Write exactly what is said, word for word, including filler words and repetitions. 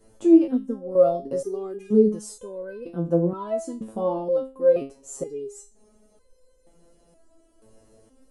history of the world is largely the story of the rise and fall of great cities.